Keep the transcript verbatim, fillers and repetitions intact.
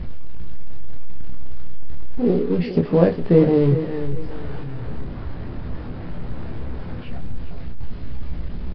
Uy, qué fuerte.